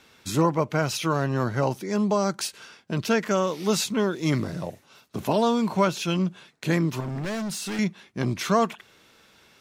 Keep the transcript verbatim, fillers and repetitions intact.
Zorba Pastor on Your Health inbox and take a listener email. The following question came from Nancy in Trout.